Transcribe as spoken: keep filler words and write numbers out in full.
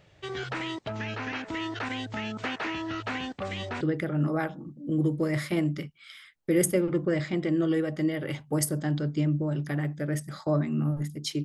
Tuve que renovar un grupo de gente, pero este grupo de gente no lo iba a tener expuesto tanto tiempo el carácter de este joven, ¿no? De este chico.